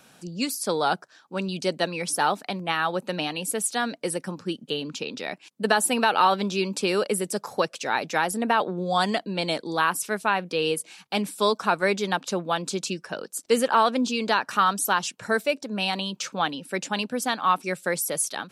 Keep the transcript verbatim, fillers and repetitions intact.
used to look when you did them yourself, and now with the Mani system is a complete game changer. The best thing about Olive and June too is it's a quick dry. Dries in about one minute, lasts for five days, and full coverage in up to one to two coats. Visit olive and june dot com slash perfect mani twenty for twenty percent off your first system.